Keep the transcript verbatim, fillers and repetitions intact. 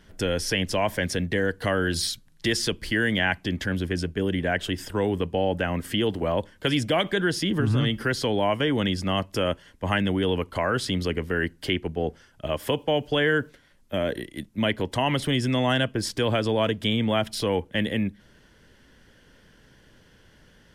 the Saints offense and Derek Carr's disappearing act in terms of his ability to actually throw the ball downfield well, because he's got good receivers. Mm-hmm. I mean, Chris Olave, when he's not uh, behind the wheel of a car, seems like a very capable uh, football player. Uh, it, Michael Thomas, when he's in the lineup, is still has a lot of game left. So and and